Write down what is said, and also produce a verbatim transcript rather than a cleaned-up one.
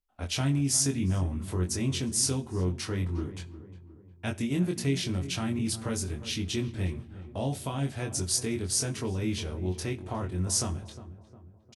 a Chinese city known for its ancient Silk Road trade route. At the invitation of Chinese President Xi Jinping, all five heads of state of Central Asia will take part in the summit.